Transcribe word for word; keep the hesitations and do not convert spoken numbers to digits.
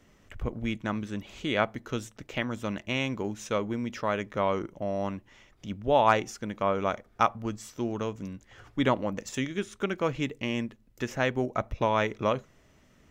to put weird numbers in here because the camera's on an angle, so when we try to go on the Y, it's going to go like upwards sort of, and we don't want that. So you're just going to go ahead and disable apply local.